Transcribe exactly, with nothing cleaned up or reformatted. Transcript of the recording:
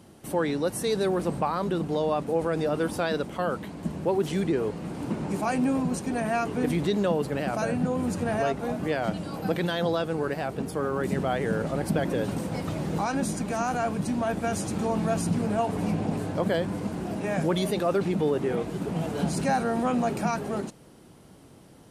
For you, let's say there was a bomb to blow up over on the other side of the park. What would you do? If I knew it was going to happen. If you didn't know it was going to happen. If I didn't know it was going to happen. Like, yeah, like a nine eleven were to happen sort of right nearby here, unexpected. Honest to God, I would do my best to go and rescue and help people. Okay. Yeah. What do you think other people would do? Scatter and run like cockroaches.